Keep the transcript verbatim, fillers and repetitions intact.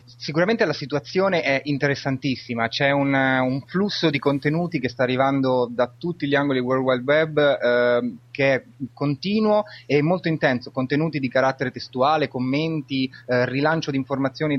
Sicuramente la situazione è interessantissima, c'è un, un flusso di contenuti che sta arrivando da tutti gli angoli World Wide Web eh, che è continuo e molto intenso, contenuti di carattere testuale, commenti, eh, rilancio di informazioni